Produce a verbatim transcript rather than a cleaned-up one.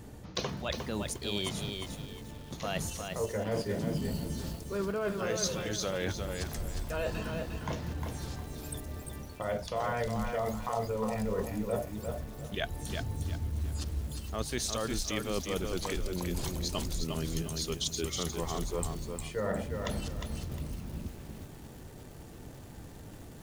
what goes is is plus plus. Okay, I see. I see. Wait, what do I do? Nice. Here's Zarya. Got it. Got it. All right, so I jump Hanzo and or D.Va. Yeah, yeah, yeah. I would say start as D.Va, but if it's getting stumped annoying, you know, switch to Hanzo. Sure, sure.